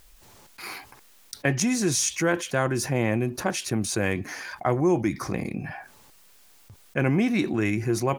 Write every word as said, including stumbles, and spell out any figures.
And Jesus stretched out his hand and touched him, saying, I will be clean. And immediately his leprosy